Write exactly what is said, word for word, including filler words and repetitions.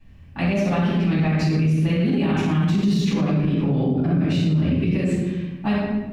I guess what I keep coming back to is they really are trying to destroy people emotionally, because I